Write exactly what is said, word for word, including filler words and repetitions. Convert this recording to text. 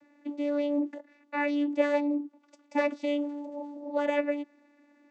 Doing? Are you done touching whatever?